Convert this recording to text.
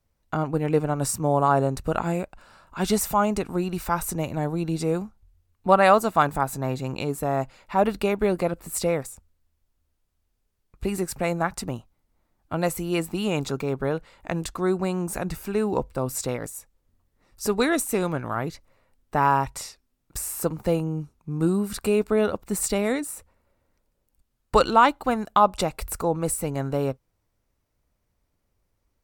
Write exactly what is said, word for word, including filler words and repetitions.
um, when you're living on a small island. But I, I just find it really fascinating. I really do. What I also find fascinating is uh, how did Gabriel get up the stairs? Please explain that to me. Unless he is the angel Gabriel and grew wings and flew up those stairs. So we're assuming, right, that something moved Gabriel up the stairs. But like when objects go missing and they